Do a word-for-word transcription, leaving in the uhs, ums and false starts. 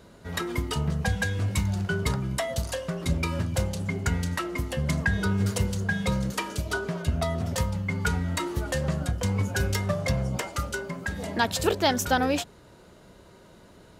Na čtvrtém stanovišti